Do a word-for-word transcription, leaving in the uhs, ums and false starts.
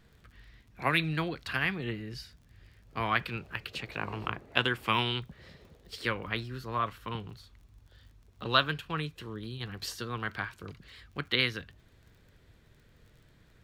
I don't even know what time it is. Oh, I can I can check it out on my other phone. Yo, I use a lot of phones. eleven twenty-three, and I'm still in my bathroom. What day is it?